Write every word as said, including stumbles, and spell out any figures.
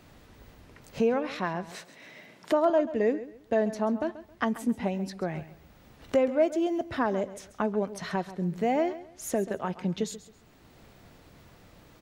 Here I have Barlow Blue, Burnt Umber and Saint Payne's Grey. They're ready in the palette. I want to have them there so that I can just